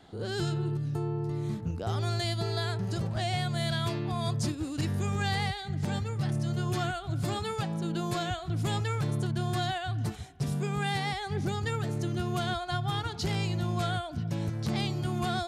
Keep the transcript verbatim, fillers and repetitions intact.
Ooh, I'm gonna live a life the way that I want to, different from the rest of the world, from the rest of the world, from the rest of the world, different from the rest of the world. I wanna change the world, change the world.